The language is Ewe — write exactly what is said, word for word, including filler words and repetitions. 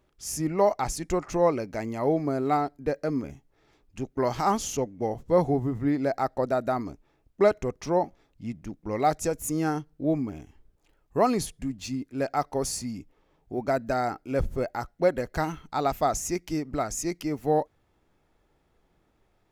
si lɔ asitrɔtrɔ le ganyawo me la ɖe eme. Dukplɔha sɔgbɔ ƒe hoʋiʋli le akɔdada me kple tɔtrɔ yi dukplɔla tiatiawo me. Rawlings ɖu dzi le akɔ si wògada le ƒe akpe ɖeka alafa asieke blaasieke vɔ